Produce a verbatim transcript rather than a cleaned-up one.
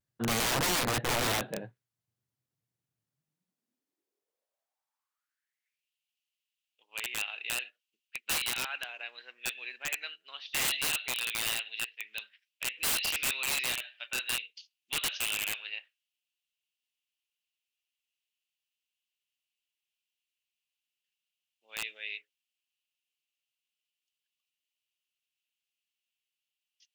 नवादा में रहता है आकर। वही यार यार कितना याद आ रहा है मुझे मेमोरीज भाई, एकदम नॉस्टैल्जिया फील हो गया यार मुझे तो एकदम, इतनी अच्छी मेमोरीज यार, पता नहीं बहुत अच्छा लग रहा है मुझे। वही वही